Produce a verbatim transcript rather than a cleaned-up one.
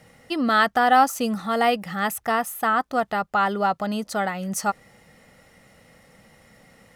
गाई, माता र सिंहलाई घाँसका सातवटा पालुवा पनि चढाइन्छ।